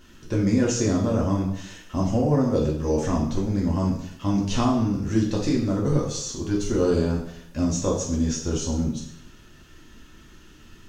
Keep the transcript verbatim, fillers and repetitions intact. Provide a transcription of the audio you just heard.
Det är mer senare. Han, han har en väldigt bra framtoning och han, han kan ryta till när det behövs. Och det tror jag är en statsminister som